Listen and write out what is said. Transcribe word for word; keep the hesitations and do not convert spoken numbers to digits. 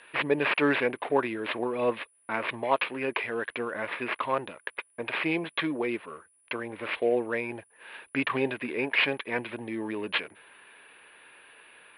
His ministers and courtiers were of as motley a character as his conduct, and seemed to waver, during this whole reign, between the ancient and the new religion.